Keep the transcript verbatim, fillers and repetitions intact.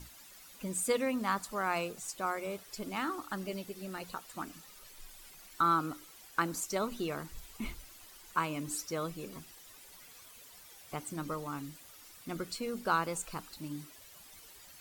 considering that's where I started to now, I'm going to give you my top twenty. Um, I'm still here. I am still here. That's number one. Number two, God has kept me.